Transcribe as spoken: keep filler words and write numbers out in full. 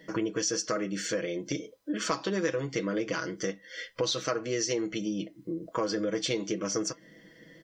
quindi queste storie differenti, il fatto di avere un tema elegante. Posso farvi esempi di cose recenti abbastanza